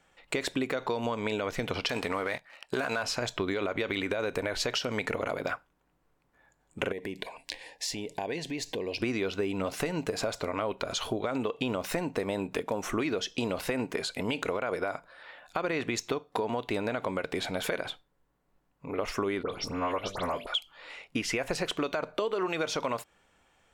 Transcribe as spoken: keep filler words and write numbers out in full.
que explica cómo en mil novecientos ochenta y nueve la NASA estudió la viabilidad de tener sexo en microgravedad. Repito, si habéis visto los vídeos de inocentes astronautas jugando inocentemente con fluidos inocentes en microgravedad, habréis visto cómo tienden a convertirse en esferas. Los fluidos, no los astronautas. Y si haces explotar todo el universo conocido